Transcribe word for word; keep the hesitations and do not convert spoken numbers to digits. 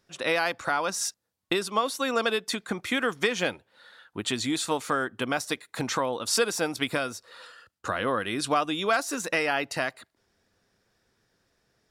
A I prowess is mostly limited to computer vision, which is useful for domestic control of citizens because priorities, while the U S's A I tech